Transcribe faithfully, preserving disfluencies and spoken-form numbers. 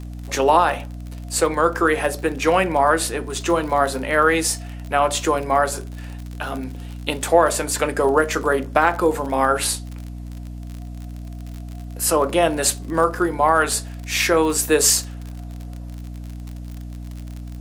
July. So Mercury has been joined Mars. It was joined Mars in Aries. Now it's joined Mars um, in Taurus, and it's going to go retrograde back over Mars. So again, this Mercury-Mars shows this